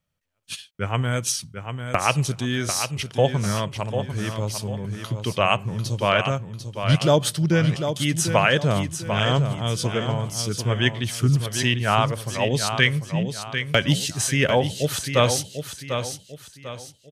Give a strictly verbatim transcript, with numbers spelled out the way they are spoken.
Wir haben ja jetzt, wir haben ja jetzt Daten-C Ds besprochen, ja, Panama Papers und, und Kryptodaten und so weiter. Wie glaubst du denn, geht's weiter? Ja, also wenn wir uns jetzt mal wirklich fünf, zehn Jahre vorausdenken, weil ich sehe auch oft, dass